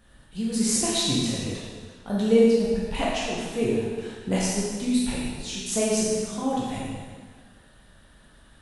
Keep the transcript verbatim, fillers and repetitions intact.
He was especially timid and lived in a perpetual fear lest the newspapers should say something hard of him.